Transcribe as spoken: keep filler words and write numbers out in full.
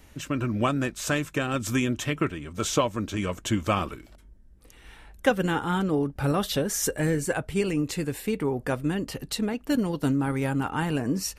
and one that safeguards the integrity of the sovereignty of Tuvalu. Governor Arnold Palochas is appealing to the federal government to make the Northern Mariana Islands